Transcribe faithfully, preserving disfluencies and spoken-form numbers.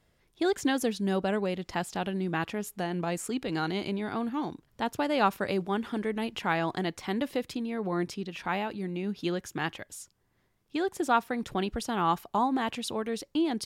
Helix knows there's no better way to test out a new mattress than by sleeping on it in your own home. That's why they offer a one hundred night trial and a ten to fifteen year warranty to try out your new Helix mattress. Helix is offering twenty percent off all mattress orders and